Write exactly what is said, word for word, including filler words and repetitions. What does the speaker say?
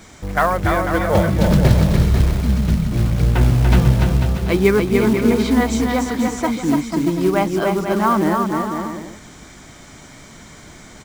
Caribbean Report. A European Commissioner suggested concessions to the U S over bananas.